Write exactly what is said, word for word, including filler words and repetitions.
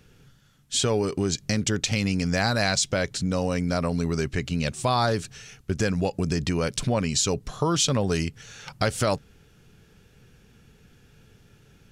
So it was entertaining in that aspect, knowing not only were they picking at five, but then what would they do at twenty. So personally, I felt